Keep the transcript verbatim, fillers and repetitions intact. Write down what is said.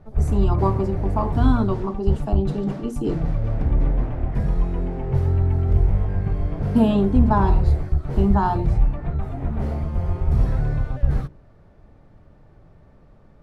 assim, alguma coisa ficou faltando, alguma coisa diferente que a gente precisa. Tem, tem vários. Tem vários.